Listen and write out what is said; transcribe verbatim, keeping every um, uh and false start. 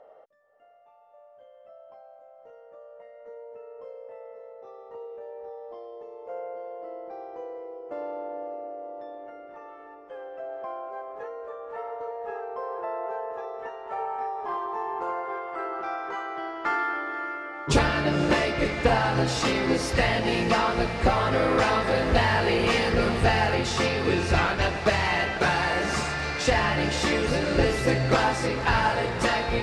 Trying to make a dollar, she was standing on the corner of an alley in the valley. She was on a bad buzz, shining shoes and lips that glossy eyed.